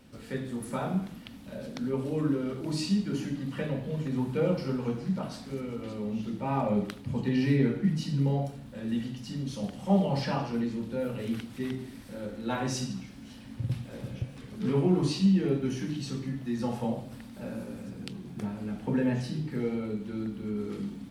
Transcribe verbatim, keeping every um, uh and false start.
faites aux femmes. Euh, le rôle aussi de ceux qui prennent en compte les auteurs, je le redis, parce qu'on euh, ne peut pas euh, protéger euh, utilement euh, les victimes sans prendre en charge les auteurs et éviter euh, la récidive. Euh, le rôle aussi euh, de ceux qui s'occupent des enfants. Euh, la, la problématique euh, de, de